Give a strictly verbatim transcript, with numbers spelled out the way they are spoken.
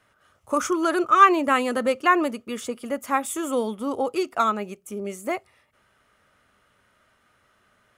Koşulların aniden ya da beklenmedik bir şekilde ters yüz olduğu o ilk ana gittiğimizde